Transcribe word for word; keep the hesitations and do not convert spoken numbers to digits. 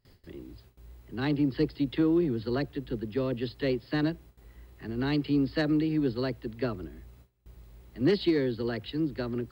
In nineteen sixty-two, he was elected to the Georgia State Senate, and in nineteen seventy, he was elected governor. In this year's elections, Governor